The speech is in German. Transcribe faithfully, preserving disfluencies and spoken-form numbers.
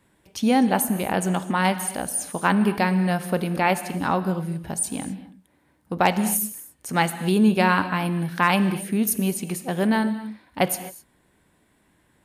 Reflektieren lassen wir also nochmals das Vorangegangene vor dem geistigen Auge Revue passieren. Wobei dies zumeist weniger ein rein gefühlsmäßiges Erinnern als